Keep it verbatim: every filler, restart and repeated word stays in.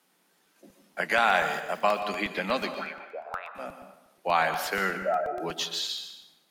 A guy about to hit another guy while third watches.